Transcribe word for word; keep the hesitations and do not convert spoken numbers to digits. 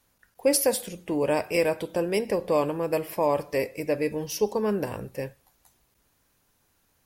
Questa struttura era totalmente autonoma dal forte ed aveva un suo comandante.